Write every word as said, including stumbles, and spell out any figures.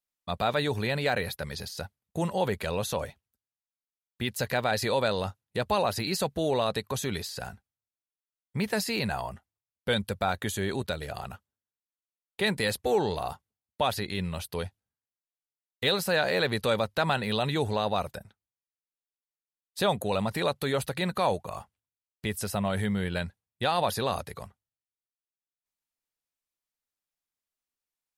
syntymäpäiväjuhlien järjestämisessä, kun ovikello soi. Pizza käväisi ovella ja palasi iso puulaatikko sylissään. Mitä siinä on? Pönttöpää kysyi uteliaana. Kenties pullaa, Pasi innostui. Elsa ja Elvi toivat tämän illan juhlaa varten. Se on kuulemma tilattu jostakin kaukaa, Pizza sanoi hymyillen ja avasi laatikon.